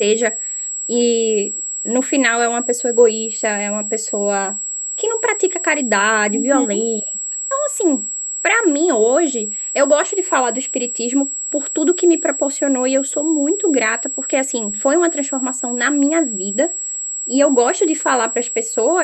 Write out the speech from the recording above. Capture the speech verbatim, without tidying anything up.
seja, e no final é uma pessoa egoísta, é uma pessoa que não pratica caridade, uhum. violenta. Então, assim, para mim hoje, eu gosto de falar do espiritismo por tudo que me proporcionou e eu sou muito grata, porque, assim, foi uma transformação na minha vida e eu gosto de falar para as pessoas